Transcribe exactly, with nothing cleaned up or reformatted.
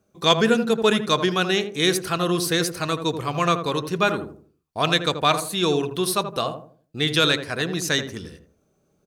କବିରଙ୍କ ପରି କବିମାନେ ଏ ସ୍ଥାନରୁ ସେ ସ୍ଥାନକୁ ଭ୍ରମଣ କରୁଥିବାରୁ ଅନେକ ପାର୍ସୀ ଓ ଉର୍ଦ୍ଦୁ ଶବ୍ଦ ନିଜ ଲେଖାରେ ମିଶାଇଥିଲେ।